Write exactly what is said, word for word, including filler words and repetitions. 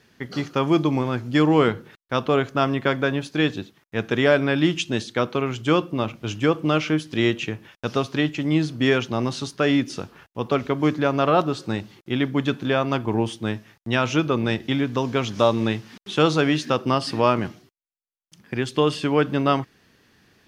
каких-то выдуманных героях, которых нам никогда не встретить. Это реальная личность, которая ждет, наш, ждет нашей встречи. Эта встреча неизбежна, она состоится. Вот только будет ли она радостной, или будет ли она грустной, неожиданной или долгожданной. Все зависит от нас с вами. Христос сегодня нам